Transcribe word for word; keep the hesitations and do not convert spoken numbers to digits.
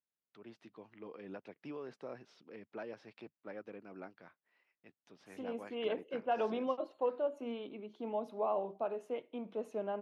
turístico. Lo el atractivo de estas, eh, playas es que playas de arena blanca, entonces el Sí, agua es sí, es que clarita, claro, sí, sí. vimos fotos y y dijimos: "Guau, parece impresionante".